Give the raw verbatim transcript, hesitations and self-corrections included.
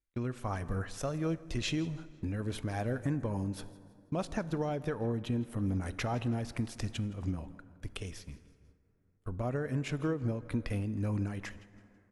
Cellular fiber, cellular tissue, nervous matter, and bones must have derived their origin from the nitrogenized constituent of milk, the casein. For butter and sugar of milk contain no nitrogen.